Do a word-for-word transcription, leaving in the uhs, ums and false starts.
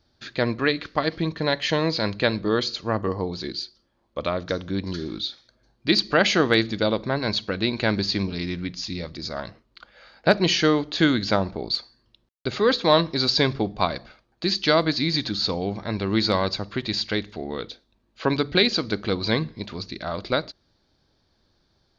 can break piping connections and can burst rubber hoses. But I've got good news. This pressure wave development and spreading can be simulated with C F Design. Let me show two examples. The first one is a simple pipe. This job is easy to solve and the results are pretty straightforward. From the place of the closing, it was the outlet,